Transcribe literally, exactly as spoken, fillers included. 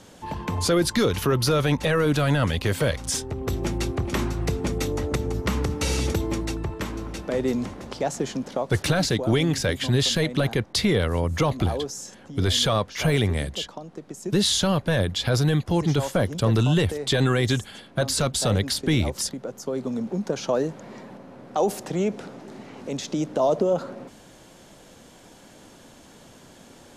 so it's good for observing aerodynamic effects. The classic wing section is shaped like a tear or droplet, with a sharp trailing edge. This sharp edge has an important effect on the lift generated at subsonic speeds.